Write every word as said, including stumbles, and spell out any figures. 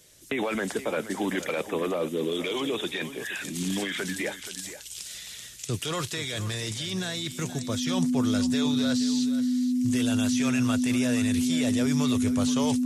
Igualmente para ti, Julio, y para todos los, los, los oyentes. Muy feliz día. Doctor Ortega, en Medellín hay preocupación por las deudas de la nación en materia de energía. Ya vimos lo que pasó